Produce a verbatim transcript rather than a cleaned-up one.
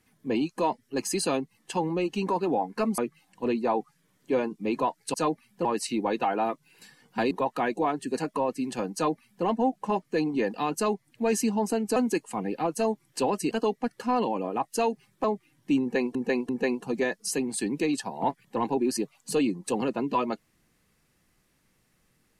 美國歷史上從未見過嘅黃金歲，我哋又讓美國州再次偉大啦！喺各界關注嘅七個戰場州，特朗普確定贏亞州，威斯康辛州、賓夕凡尼亞州、佐治得到北卡羅來納州都奠定奠定奠定佢嘅勝選基礎。特朗普表示，雖然仲喺度等待密